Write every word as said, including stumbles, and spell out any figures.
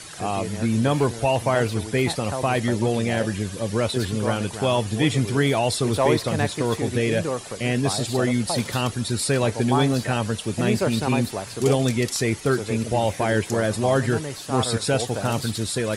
Uh, the number of qualifiers was based on a five-year rolling average of, of wrestlers in the round of twelve. Division three also was based on historical data, and this is where you'd see conferences, say like the New England Conference with nineteen teams, would only get, say, thirteen qualifiers, whereas larger, more successful conferences, say like